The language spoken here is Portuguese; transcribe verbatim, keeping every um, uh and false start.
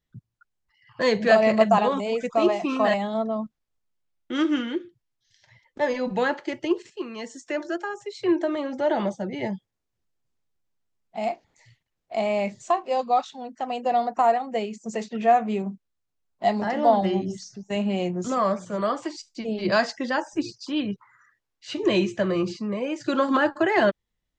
Não, e pior que é, é bom tailandês, porque tem core- fim, né? coreano. Uhum. Não, e o bom é porque tem fim. Esses tempos eu tava assistindo também os doramas, sabia? É, é, sabe, eu gosto muito também do dorama tailandês, não sei se tu já viu. É muito bom Tailandês. os, os enredos. Nossa, eu não assisti. Eu Sim. acho que eu já assisti chinês também. Chinês, que o normal é coreano.